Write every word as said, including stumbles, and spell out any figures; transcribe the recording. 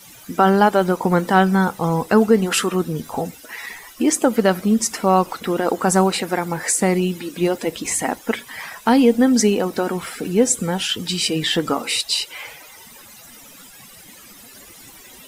Ballada dokumentalna o Eugeniuszu Rudniku. Jest to wydawnictwo, które ukazało się w ramach serii Biblioteki Sepr, a jednym z jej autorów jest nasz dzisiejszy gość.